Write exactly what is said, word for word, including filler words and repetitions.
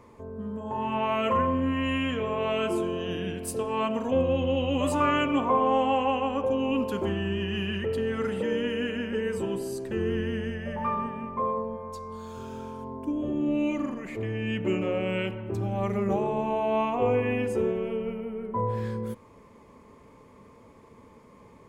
Maria sitzt am Rosenhag und wiegt ihr Jesuskind. Durch die Blätter leise